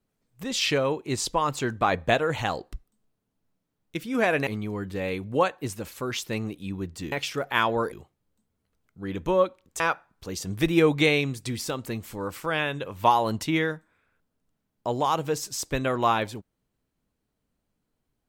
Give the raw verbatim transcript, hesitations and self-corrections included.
This show is sponsored by BetterHelp. If you had an in your day, what is the first thing that you would do? Extra hour, read a book, tap, play some video games, do something for a friend, volunteer. A lot of us spend our lives